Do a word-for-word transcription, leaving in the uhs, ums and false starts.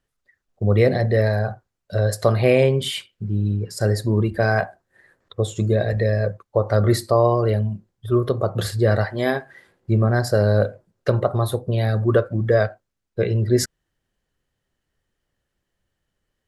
Kemudian ada uh, Stonehenge di Salisbury, Kak. Terus juga ada kota Bristol yang dulu tempat bersejarahnya, di mana se tempat masuknya budak-budak ke Inggris.